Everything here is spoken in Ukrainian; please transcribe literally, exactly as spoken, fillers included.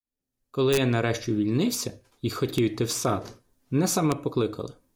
Коли я нарешті увільнився й хотів іти в сад, мене саме покликали.